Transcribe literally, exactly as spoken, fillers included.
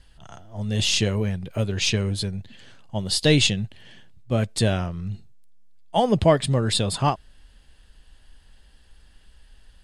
uh, on this show and other shows and on the station. But um, on the Parks Motor Sales Hotline,